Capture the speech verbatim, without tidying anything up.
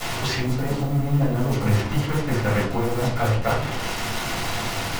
siempre un bien ganado prestigio que te recuerda al cambio.